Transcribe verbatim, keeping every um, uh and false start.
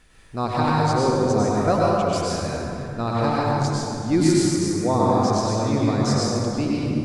Not half as old as I felt just then, not half as uselessly wise as I knew myself to be.